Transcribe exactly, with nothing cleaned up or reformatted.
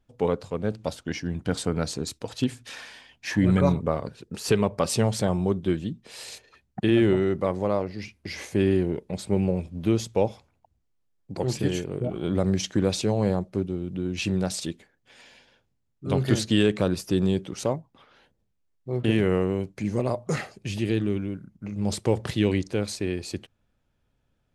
pour être honnête, parce que je suis une personne assez sportive. Je suis même, D'accord? bah, c'est ma passion, c'est un mode de vie. Et D'accord. euh, bah, voilà, je, je fais euh, en ce moment deux sports. Donc, Ok, c'est super. euh, la musculation et un peu de, de gymnastique. Donc, tout ce Ok, qui est calisthénie, tout ça. Et ok. euh, puis voilà, je dirais le, le- le- mon sport prioritaire, c'est c'est tout.